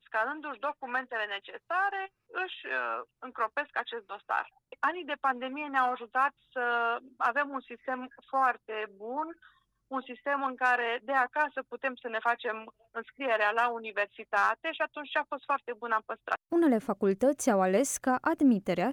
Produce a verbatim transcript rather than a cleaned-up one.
scanându-și documentele necesare, își uh, încropesc acest dosar. Anii de pandemie ne-au ajutat să avem un sistem foarte bun, un sistem în care de acasă putem să ne facem înscrierea la universitate și atunci a fost foarte bun, am păstrat. Unele facultăți au ales ca admiterea